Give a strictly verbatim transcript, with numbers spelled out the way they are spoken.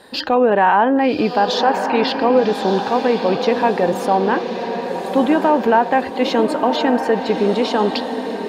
Szkoły Realnej i Warszawskiej Szkoły Rysunkowej Wojciecha Gersona studiował w latach tysiąc osiemset dziewięćdziesiąt czwarty